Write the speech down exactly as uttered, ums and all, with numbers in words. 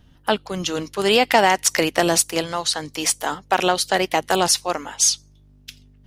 El conjunt podria quedar adscrit a l'estil noucentista per l'austeritat de les formes.